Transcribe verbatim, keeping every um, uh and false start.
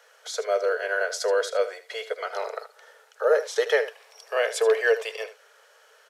some other internet source of the peak of Mount Helena. Alright, stay tuned. Alright, so we're here at the in